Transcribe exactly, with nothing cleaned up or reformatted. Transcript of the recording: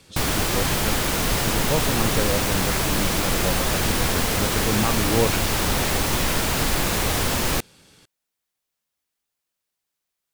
Po co nam te organizacje międzynarodowe? Dlaczego mamy łożyć